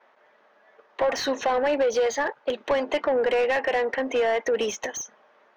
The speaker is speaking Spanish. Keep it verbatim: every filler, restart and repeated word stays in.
Por su fama y belleza, el puente congrega gran cantidad de turistas.